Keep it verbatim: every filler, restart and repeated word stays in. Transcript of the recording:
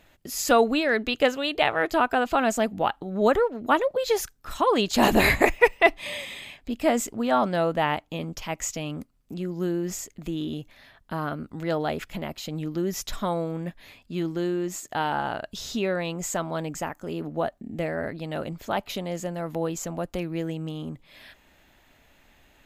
so weird because we never talk on the phone. I was like, what, what are, why don't we just call each other? Because we all know that in texting, you lose the um, real life connection. You lose tone. You lose uh, hearing someone exactly what their, you know, inflection is in their voice and what they really mean.